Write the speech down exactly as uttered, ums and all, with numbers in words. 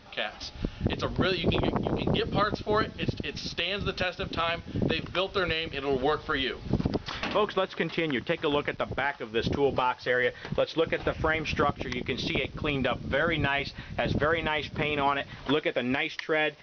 cats. It's a really you can get, you can get parts for it. It's, it stands the test of time. They've built their name. It'll work for you. Folks, let's continue. Take a look at the back of this toolbox area. Let's look at the frame structure. You can see it cleaned up very nice, has very nice paint on it. Look at the nice tread.